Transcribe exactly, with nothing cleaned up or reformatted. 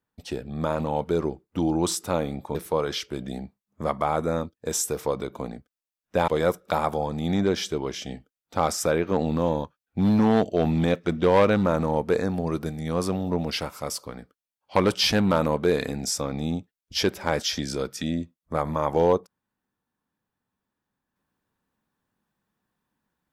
که منابع رو درست تعیین کنیم، سفارش بدیم و بعدم استفاده کنیم. در باید قوانینی داشته باشیم تا از طریق اونا نوع و مقدار منابع مورد نیازمون رو مشخص کنیم. حالا چه منابع انسانی، چه تجهیزاتی و مواد.